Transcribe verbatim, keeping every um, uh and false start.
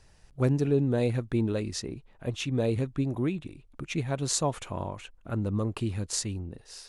Gwendolen may have been lazy, and she may have been greedy, but she had a soft heart, and the monkey had seen this.